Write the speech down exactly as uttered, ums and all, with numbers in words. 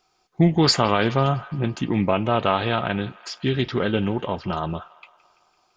Hugo Saraiva nennt die Umbanda daher eine „spirituelle Notaufnahme“.